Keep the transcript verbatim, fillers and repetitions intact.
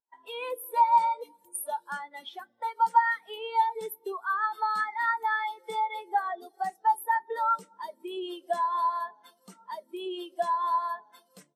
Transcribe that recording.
isen. Saan ang siyak tay babae, alis tu aman, anay, te regalo, paspas sa blong, adiga, adiga.